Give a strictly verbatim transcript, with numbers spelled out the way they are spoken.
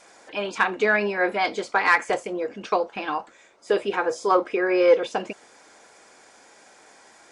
anytime during your event just by accessing your control panel. So if you have a slow period or something